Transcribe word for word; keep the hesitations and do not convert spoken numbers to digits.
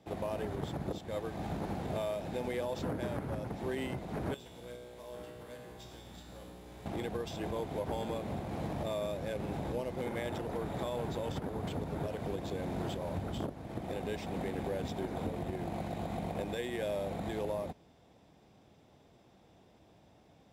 the body was discovered. Uh, and then we also have uh, three physical anthropology graduate students from the University of Oklahoma, uh, and one of whom, Angela Bird Collins, also works with the medical examiner's office, in addition to being a grad student at O U. And they uh, do a lot